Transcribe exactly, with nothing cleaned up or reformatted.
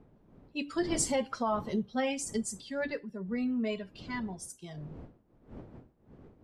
He put his headcloth in place and secured it with a ring made of camel skin.